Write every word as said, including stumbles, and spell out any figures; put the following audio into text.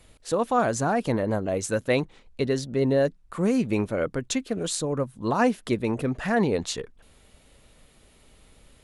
So far as I can analyze the thing, it has been a craving for a particular sort of life-giving companionship.